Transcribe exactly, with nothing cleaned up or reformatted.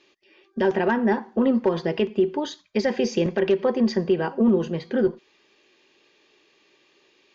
D'altra banda, un impost d'aquest tipus és eficient perquè pot incentivar un ús més productiu